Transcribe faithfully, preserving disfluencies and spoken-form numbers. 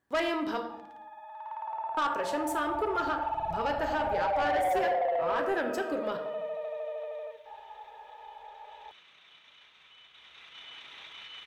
वयं भवतः प्रशंसां कुर्मः, भवतः व्यापारस्य आदरं च कुर्मः।